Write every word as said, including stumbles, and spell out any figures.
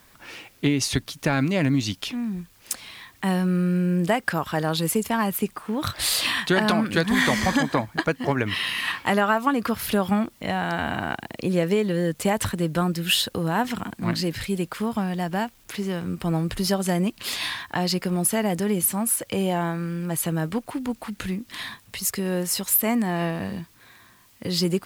et ce qui t'a amené à la musique. Mmh. Euh, d'accord, alors je vais essayer de faire assez court. Tu as le euh... temps, tu as tout le temps, prends ton temps, pas de problème. Alors avant les cours Fleuron, euh, il y avait le théâtre des Bains-Douches au Havre. Donc ouais. j'ai pris des cours euh, là-bas plus, euh, pendant plusieurs années. Euh, j'ai commencé à l'adolescence et euh, bah, ça m'a beaucoup beaucoup plu puisque sur scène, euh, j'ai découvert